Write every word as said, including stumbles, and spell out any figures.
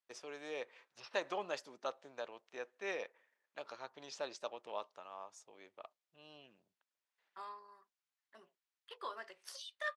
で、それで実際どんな人歌ってんだろうってやって、なんか確認したりしたことはあったな、そういえば。うん。ああ、でも結構なんか聞いた